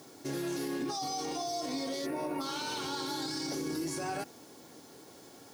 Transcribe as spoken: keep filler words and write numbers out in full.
No moriremo mai.